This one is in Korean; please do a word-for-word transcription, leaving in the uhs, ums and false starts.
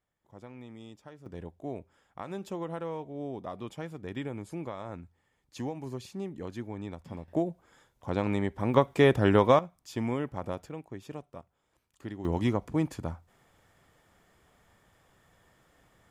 과장님이 차에서 내렸고 아는 척을 하려고 나도 차에서 내리려는 순간 지원부서 신입 여직원이 나타났고 과장님이 반갑게 달려가 짐을 받아 트렁크에 실었다. 그리고 여기가 포인트다.